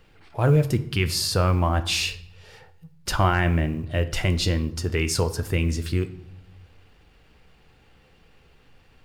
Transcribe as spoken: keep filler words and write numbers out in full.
Why do we have to give so much time and attention to these sorts of things? If you